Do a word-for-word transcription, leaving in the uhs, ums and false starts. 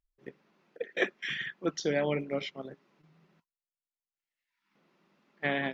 বুঝছো, এমন রসমালাই। হ্যাঁ হ্যাঁ,